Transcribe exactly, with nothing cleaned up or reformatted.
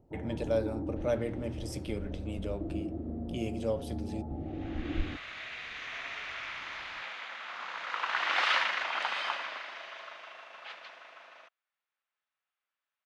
में चला जाऊँ, पर प्राइवेट में फिर सिक्योरिटी नहीं जॉब की कि एक जॉब से दूसरी।